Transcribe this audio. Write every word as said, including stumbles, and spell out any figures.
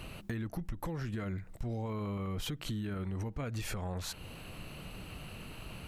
et le couple conjugal, pour euh, ceux qui euh, ne voient pas la différence.